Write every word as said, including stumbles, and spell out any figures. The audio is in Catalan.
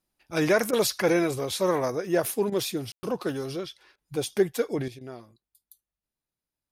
Al llarg de les carenes de la serralada hi ha formacions rocalloses d'aspecte original.